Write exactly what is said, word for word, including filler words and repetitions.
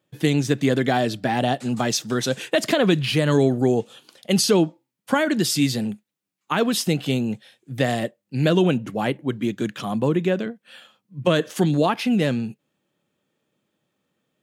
things that the other guy is bad at and vice versa. That's kind of a general rule. And so prior to the season, I was thinking that Melo and Dwight would be a good combo together. But from watching them